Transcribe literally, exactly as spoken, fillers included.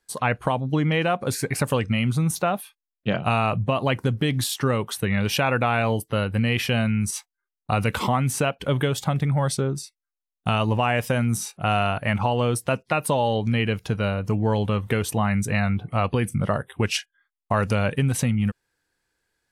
I probably made up, except for like names and stuff. Yeah. Uh, but like the big strokes, the, you know, the Shatter Dials, the the nations, uh, the concept of ghost hunting horses, uh, Leviathans, uh, and Hollows. That that's all native to the the world of Ghostlines and uh, Blades in the Dark, which are the in the same universe.